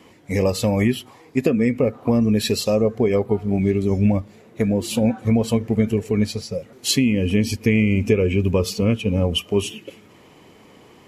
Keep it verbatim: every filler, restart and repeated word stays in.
em relação a isso, e também para, quando necessário, apoiar o Corpo de Bombeiros em alguma remoção, remoção que porventura for necessária. Sim, a gente tem interagido bastante, né? Os postos